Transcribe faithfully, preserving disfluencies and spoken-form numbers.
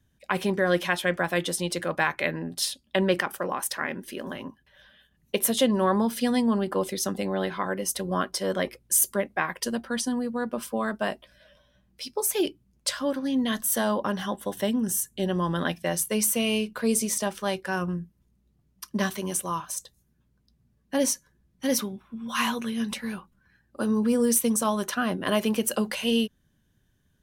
I can barely catch my breath. I just need to go back and and make up for lost time feeling. It's such a normal feeling when we go through something really hard is to want to like sprint back to the person we were before. But people say totally nutso unhelpful things in a moment like this. They say crazy stuff like, um, nothing is lost. That is, that is wildly untrue. I mean, we lose things all the time. And I think it's okay